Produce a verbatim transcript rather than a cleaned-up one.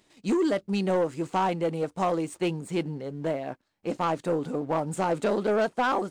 You let me know if you find any of Polly's things hidden in there. If I've told her once, I've told her a thousand.